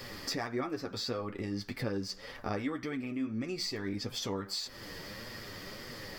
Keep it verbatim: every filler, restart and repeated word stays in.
to have you on this episode is because uh, you were doing a new mini-series of sorts